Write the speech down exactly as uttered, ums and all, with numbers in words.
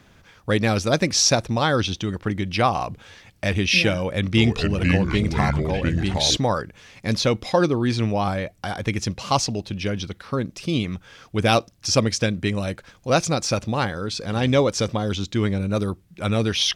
right now is that I think Seth Meyers is doing a pretty good job at his show yeah. and being political and being topical and being smart. And so part of the reason why I think it's impossible to judge the current team without, to some extent, being like, well, that's not Seth Meyers. And I know what Seth Meyers is doing on another another